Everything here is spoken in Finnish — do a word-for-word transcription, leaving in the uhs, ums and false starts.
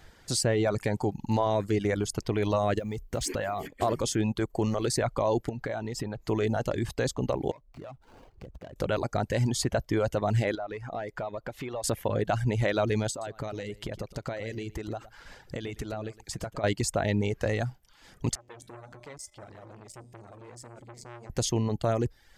Sen jälkeen, kun maanviljelystä tuli laajamittaista ja alkoi syntyä kunnollisia kaupunkeja, niin sinne tuli näitä yhteiskuntaluokkia, ketkä ei todellakaan tehnyt sitä työtä, vaan heillä oli aikaa vaikka filosofoida, niin heillä oli myös aikaa leikkiä. Totta kai eliitillä, eliitillä oli sitä kaikista eniten. Ja, mutta jos tullaan aika keskiajalle, niin sitten oli esimerkiksi, että sunnuntai oli